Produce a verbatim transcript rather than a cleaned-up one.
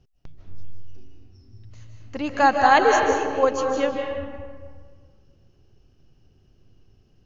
Три кота, лесные котики.